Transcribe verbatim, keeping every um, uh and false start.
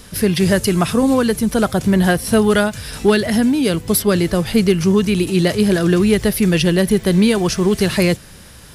في الجهات المحرومة والتي انطلقت منها الثورة، والأهمية القصوى لتوحيد الجهود لإيلائها الأولوية في مجالات التنمية وشروط الحياة.